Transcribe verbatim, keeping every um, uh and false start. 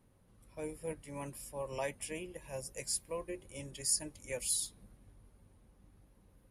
However, demand for light rail has exploded in recent years.